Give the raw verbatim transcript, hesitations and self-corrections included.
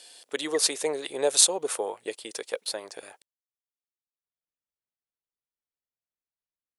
But you will see things that you never saw before, Yakita kept saying to her.